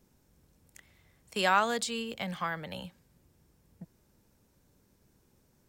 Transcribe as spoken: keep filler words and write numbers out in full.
Theology and harmony.